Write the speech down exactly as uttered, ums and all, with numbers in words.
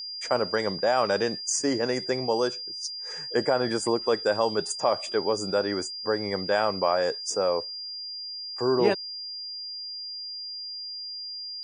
trying to bring him down. I didn't see anything malicious. It kind of just looked like the helmet's touched. It wasn't that he was bringing him down by it. So brutal. Yeah.